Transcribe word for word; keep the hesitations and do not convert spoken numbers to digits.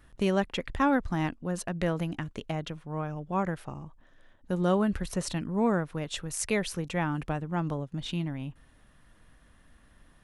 The electric power plant was a building at the edge of Royal Waterfall, the low and persistent roar of which was scarcely drowned by the rumble of machinery.